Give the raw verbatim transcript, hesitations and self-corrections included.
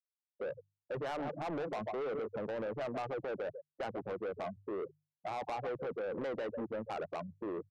对，而且他他模仿所有的成功人，像巴菲特的价值投资的方式，然后巴菲特的内在积分法的方式，